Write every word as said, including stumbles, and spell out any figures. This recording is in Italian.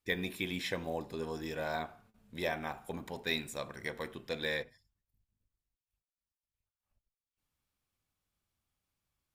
ti annichilisce molto, devo dire, eh. Vienna come potenza, perché poi tutte le...